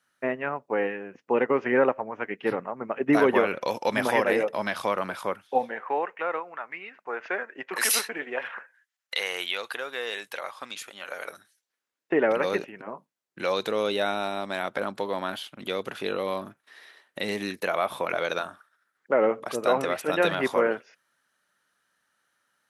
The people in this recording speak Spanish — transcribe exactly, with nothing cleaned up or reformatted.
año, pues podré conseguir a la famosa que quiero, ¿no? Me, digo Tal yo. Cual. O, o mejor, ¿eh? O mejor, o mejor. O mejor, claro, una Miss, puede ser. ¿Y tú qué preferirías? Eh, yo creo que el trabajo es mi sueño, la verdad. Sí, la verdad lo, es que sí, ¿no? Lo otro ya me la pela un poco más. Yo prefiero el trabajo, la verdad. Claro. Bastante, bastante mejor. Pues,